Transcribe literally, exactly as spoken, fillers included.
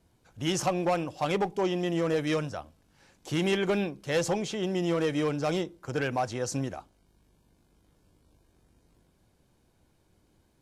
리상관 황해북도 인민위원회 위원장, 김일근 개성시 인민위원회 위원장이 그들을 맞이했습니다.